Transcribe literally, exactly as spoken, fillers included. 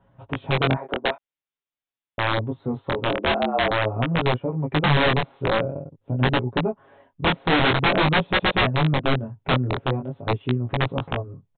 مفيش حاجة ناحية البحر. آه، بص يا اسطى الغردقة عاملة زي شرم كده، هي بس آه، فنادق وكده. بس الغردقة مش يعني هي مدينة كاملة فيها ناس عايشين، وفي ناس أصلا